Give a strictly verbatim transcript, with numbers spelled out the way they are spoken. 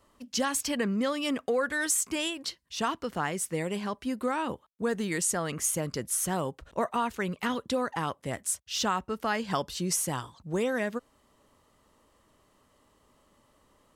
Just hit a million orders stage? Shopify's there to help you grow. Whether you're selling scented soap or offering outdoor outfits, Shopify helps you sell wherever.